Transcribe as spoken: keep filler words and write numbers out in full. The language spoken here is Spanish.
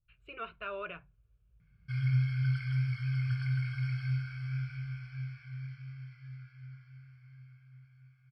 sino hasta ahora.